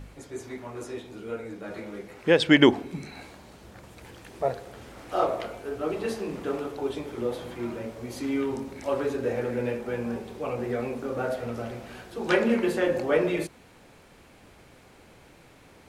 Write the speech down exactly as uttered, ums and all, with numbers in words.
Specific conversations regarding his batting, like yes, we do. Uh, Ravi, just in terms of coaching philosophy, like we see you always at the head of the net when one of the younger batsmen are batting. So when do you decide? When do you